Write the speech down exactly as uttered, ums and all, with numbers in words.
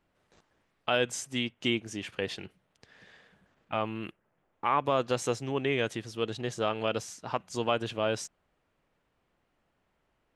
als die gegen sie sprechen. Ähm, aber dass das nur negativ ist, würde ich nicht sagen, weil das hat, soweit ich weiß,